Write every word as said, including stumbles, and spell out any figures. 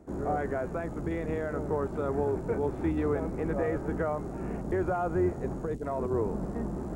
All right, guys, thanks for being here, and of course, uh, we'll we'll see you in, in the days to come. Here's Ozzy. It's breaking all the rules.